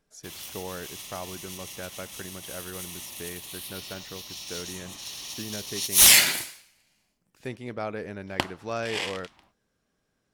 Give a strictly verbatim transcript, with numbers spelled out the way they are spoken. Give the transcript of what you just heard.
It's short. It's probably been looked at by pretty much everyone in the space. There's no central custodian. So, you know, taking, thinking about it in a negative light or